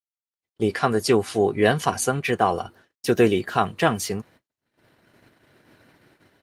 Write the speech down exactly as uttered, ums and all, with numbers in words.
李抗的舅父袁法僧知道了，就对李抗杖刑。